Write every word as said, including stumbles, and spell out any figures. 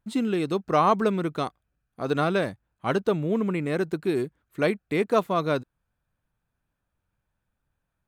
என்ஜின்ல ஏதோ ப்ராப்ளம் இருக்காம், அதுனால அடுத்த மூணு மணி நேரத்துக்கு ஃபிளைட் டேக் ஆஃப் ஆகாது.